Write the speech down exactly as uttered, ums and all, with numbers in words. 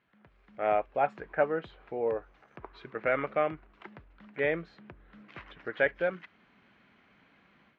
uh, plastic covers for Super Famicom games to protect them.